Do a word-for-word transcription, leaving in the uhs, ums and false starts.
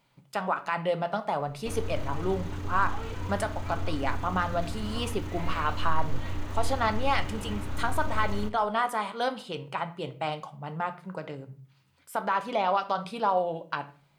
จังหวะการเดินมาตั้งแต่วันที่สิบเอ็ดแล้วลุงแต่ว่ามันจะปกติอะประมาณวันที่ยี่สิบกุมภาพันธ์เพราะฉะนั้นเนี่ยจริงๆทั้งสัปดาห์นี้เราน่าจะเริ่มเห็นการเปลี่ยนแปลงของมันมากขึ้นกว่าเดิมสัปดาห์ที่แล้วอะตอนที่เราอัด